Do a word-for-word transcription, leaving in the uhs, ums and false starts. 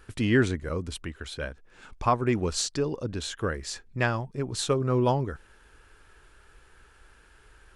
Fifty years ago, the speaker said, poverty was still a disgrace. Now it was so no longer.